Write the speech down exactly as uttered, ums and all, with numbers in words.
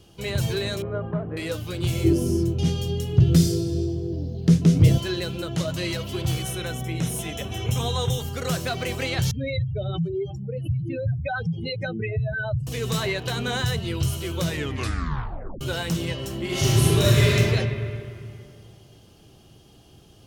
Медленно падая вниз, медленно падая вниз, разбить себе голову в кровь, а прибрежные камни прилетят, как в декабре. Отпевает она, не успевая на здание и своей.